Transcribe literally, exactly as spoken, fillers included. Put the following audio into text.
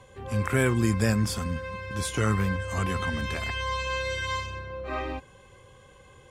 Incredibly dense and disturbing audio commentary.